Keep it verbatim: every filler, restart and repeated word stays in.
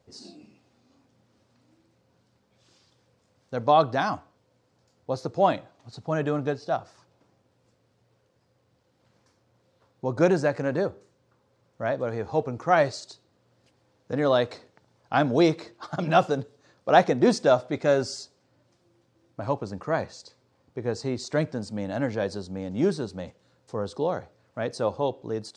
They're bogged down. What's the point? What's the point of doing good stuff? What good is that going to do? Right? But if you have hope in Christ, then you're like, I'm weak, I'm nothing, but I can do stuff because my hope is in Christ, because He strengthens me and energizes me and uses me for His glory. Right? So hope leads